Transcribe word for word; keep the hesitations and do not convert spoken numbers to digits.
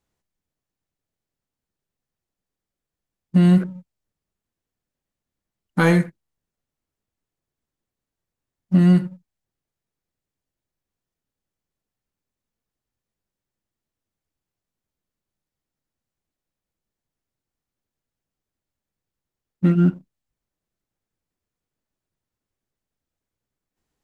مم. ايوه. مم. مم.